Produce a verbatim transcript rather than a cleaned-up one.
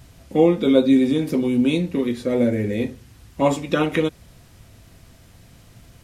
Oltre alla dirigenza movimento e sala relè, ospita anche la